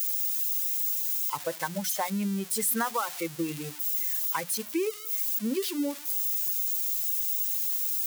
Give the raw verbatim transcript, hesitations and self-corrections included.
А потому что они мне тесноваты были. А теперь не жмут.